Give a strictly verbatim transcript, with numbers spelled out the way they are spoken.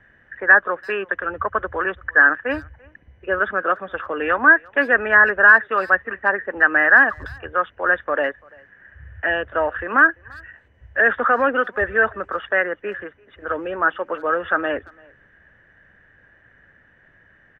σειρά τροφή το κοινωνικό παντοπολείο στην Ξάνθη, για να δώσουμε τρόφιμο στο σχολείο μας. Και για μια άλλη δράση, ο Βασίλης άρχισε μια μέρα. Έχουμε συγκεντρώσει πολλές φορές ε, τρόφιμα. Ε, στο χαμόγελο του παιδιού έχουμε προσφέρει επίσης τη συνδρομή μας όπως μπορούσαμε.